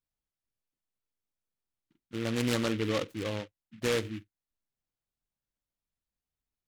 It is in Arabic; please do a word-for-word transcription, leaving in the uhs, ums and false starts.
لامين يامال دلوقتي اه. جافي.